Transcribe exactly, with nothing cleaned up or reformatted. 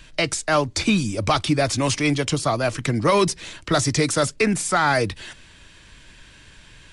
X L T. A bakkie that's no stranger to South African roads. Plus, he takes us inside